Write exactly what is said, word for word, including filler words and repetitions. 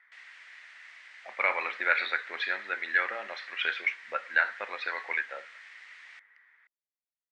Aprova les diverses actuacions de millora en els processos, vetllant per la seva qualitat.